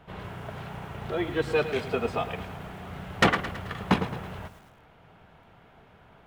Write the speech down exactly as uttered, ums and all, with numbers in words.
So you just set this to the side.